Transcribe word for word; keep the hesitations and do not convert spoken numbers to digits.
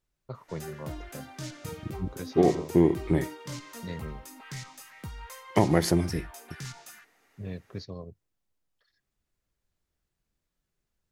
생각하고 있는 것 같아요. 그래서 오, 그, 네. 네네. 어, 말씀하세요. 네, 그래서